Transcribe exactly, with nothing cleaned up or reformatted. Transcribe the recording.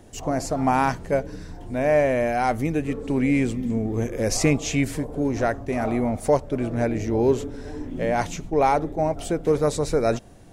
Com essa marca, né, a vinda de turismo é, científico, já que tem ali um forte turismo religioso, é, articulado com os setores da sociedade.